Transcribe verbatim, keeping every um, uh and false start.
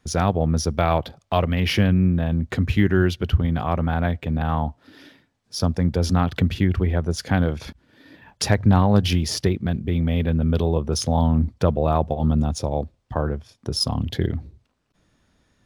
This album is about automation and computers between Automatic and now something does not compute. We have this kind of technology statement being made in the middle of this long double album, and that's all part of this song too.